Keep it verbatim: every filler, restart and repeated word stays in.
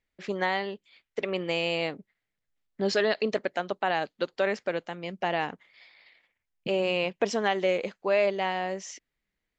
Al final terminé no solo interpretando para doctores, pero también para eh, personal de escuelas